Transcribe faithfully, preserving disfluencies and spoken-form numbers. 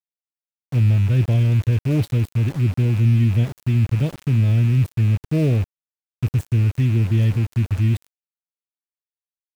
On Monday, BioNTech also said it would build a new vaccine production line in Singapore. The facility will be able to produce